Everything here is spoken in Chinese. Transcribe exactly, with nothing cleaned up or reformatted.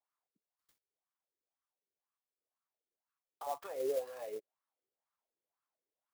哦，对对对。